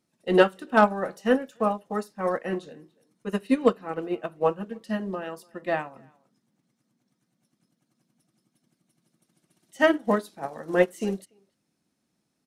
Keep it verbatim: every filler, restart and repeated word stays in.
enough to power a ten or twelve horsepower engine with a fuel economy of one hundred ten miles per gallon. ten horsepower might seem